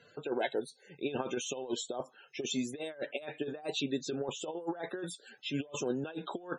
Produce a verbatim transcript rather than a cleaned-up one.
Hunter records, Ian Hunter solo stuff. So she's there. After that, she did some more solo records. She was also in Night Court.